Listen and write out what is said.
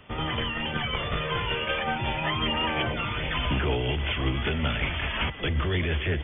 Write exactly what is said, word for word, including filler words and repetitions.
Gold through the night. The greatest hits.